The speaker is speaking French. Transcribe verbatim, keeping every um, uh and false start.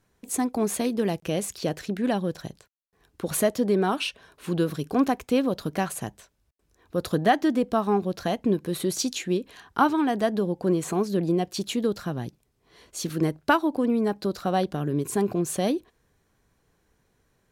cinq conseils de la Caisse qui attribue la retraite. Pour cette démarche, vous devrez contacter votre CARSAT. Votre date de départ en retraite ne peut se situer avant la date de reconnaissance de l'inaptitude au travail. Si vous n'êtes pas reconnu inapte au travail par le médecin conseil,